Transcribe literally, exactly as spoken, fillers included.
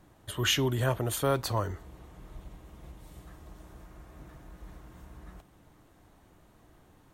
This will surely happen a third time.